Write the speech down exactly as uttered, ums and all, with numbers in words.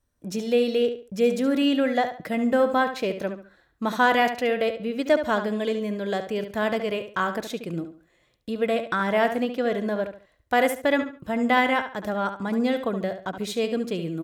ജില്ലയിലെ ജെജൂരിയിലുള്ള ഖണ്ഡോബാ ക്ഷേത്രം മഹാരാഷ്ട്രയുടെ വിവിധ ഭാഗങ്ങളിൽ നിന്നുള്ള തീർത്ഥാടകരെ ആകർഷിക്കുന്നു. ഇവിടെ ആരാധനയ്ക്ക് വരുന്നവർ പരസ്പരം ഭണ്ഡാര അഥവാ മഞ്ഞൾ കൊണ്ട് അഭിഷേകം ചെയ്യുന്നു.